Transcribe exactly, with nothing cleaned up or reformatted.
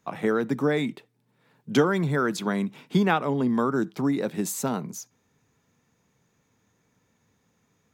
Herod the Great. During Herod's reign, he not only murdered three of his sons,